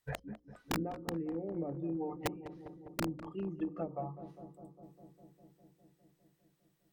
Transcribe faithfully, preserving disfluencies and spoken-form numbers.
Napoléon m'a demandé une prise de tabac.